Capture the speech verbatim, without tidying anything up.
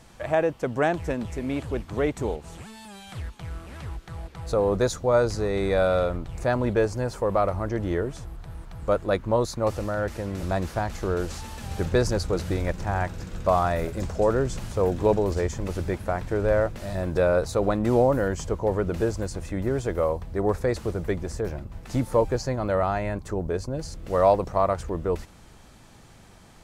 Headed to Brampton to meet with Gray Tools. So this was a uh, family business for about a hundred years, but like most North American manufacturers, their business was being attacked by importers, so globalization was a big factor there. And uh, so when new owners took over the business a few years ago, they were faced with a big decision. Keep focusing on their high-end tool business, where all the products were built